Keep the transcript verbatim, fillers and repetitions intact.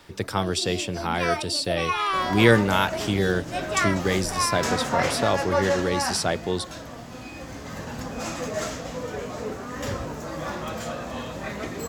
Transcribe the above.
the conversation higher to say, we are not here to raise disciples for ourselves. We're here to raise disciples